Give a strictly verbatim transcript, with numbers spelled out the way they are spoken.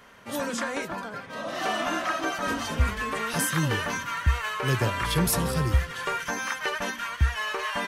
قولوا شهيد. حصريا لدى شمس الخليج.